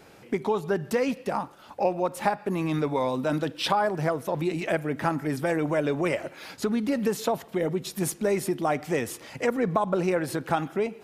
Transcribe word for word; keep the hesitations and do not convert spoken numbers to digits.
because the data of what's happening in the world and the child health of every country is very well aware. So we did this software which displays it like this. Every bubble here is a country.